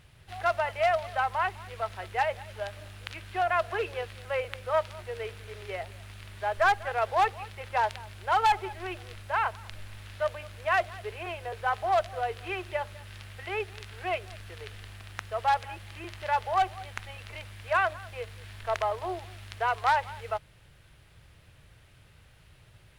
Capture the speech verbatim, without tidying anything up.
кабале у домашнего хозяйства, еще рабыня в своей собственной семье. Задача рабочих сейчас наладить жизнь так, чтобы снять бремя, заботу о детях с плеч женщины, чтобы облегчить работницы и крестьянки кабалу домашнего